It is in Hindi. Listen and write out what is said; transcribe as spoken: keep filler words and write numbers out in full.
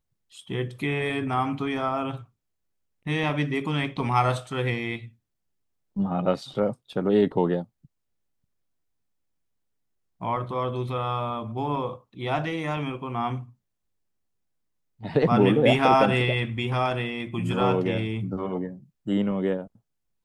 स्टेट के नाम तो यार है, अभी देखो ना, एक तो महाराष्ट्र है। महाराष्ट्र, चलो एक हो गया। और तो और दूसरा वो याद है यार मेरे को नाम। अरे बाद में बोलो यार, बिहार कौन सा। है, बिहार है, दो हो गुजरात है। गया, दो हो गया, तीन हो गया।